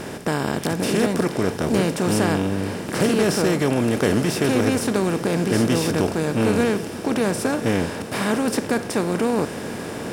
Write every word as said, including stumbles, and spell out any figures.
티에프를 꾸렸다고요? 네, 조사. 음, 케이비에스의 경우입니까? 엠비씨에도 케이비에스도 그렇고 엠비씨도, 엠비씨도. 그렇고요. 음. 그걸 꾸려서 네. 바로 즉각적으로